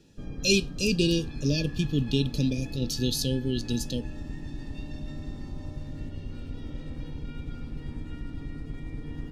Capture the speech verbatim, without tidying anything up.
They, they did it. A lot of people did come back onto those servers, did start...